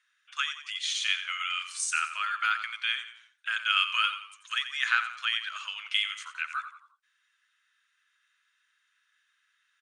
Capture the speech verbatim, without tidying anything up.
played the shit out of Sapphire back in the day, and uh, but lately I haven't played a Hoenn game in forever.